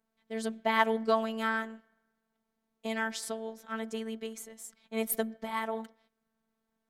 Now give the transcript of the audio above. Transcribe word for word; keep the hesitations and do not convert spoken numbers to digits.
There's a battle going on in our souls on a daily basis, and it's the battle